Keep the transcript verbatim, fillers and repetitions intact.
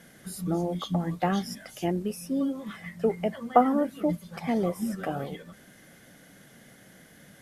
Smoke or dust can be seen through a powerful telescope.